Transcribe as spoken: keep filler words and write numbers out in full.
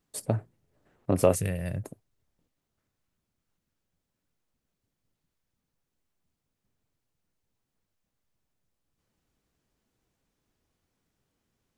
Sta- Non so se...